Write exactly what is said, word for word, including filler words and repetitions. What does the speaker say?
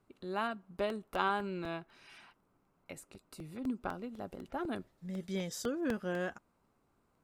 La Beltane. Est-ce que tu veux nous parler de la Beltane? Mais bien sûr, euh,